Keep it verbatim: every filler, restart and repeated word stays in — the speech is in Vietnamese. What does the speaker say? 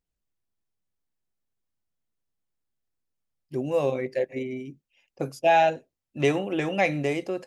Đúng rồi, tại vì thực ra nếu nếu ngành đấy tôi